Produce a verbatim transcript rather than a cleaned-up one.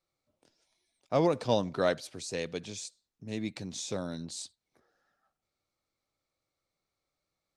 I wouldn't call them gripes per se, but just maybe concerns.